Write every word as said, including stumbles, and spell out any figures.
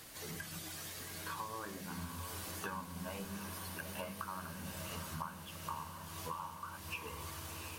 Tourism dominates the economy in much of the country.